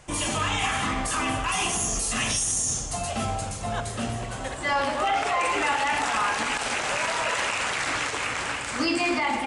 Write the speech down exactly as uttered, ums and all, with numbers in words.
So the funny fact about that song, we did that